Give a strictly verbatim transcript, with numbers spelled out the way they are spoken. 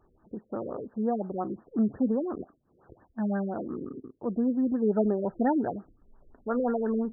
så, så jävla inkluderande. Um, och det vill vi vara med och förändra. Vad menar vi med